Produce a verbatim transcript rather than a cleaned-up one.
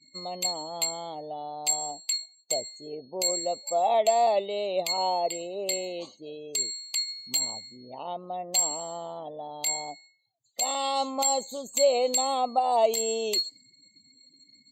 मनाला, तसे बोल पडले हारेचे माझ्या मनाला। काम सुसेना बाई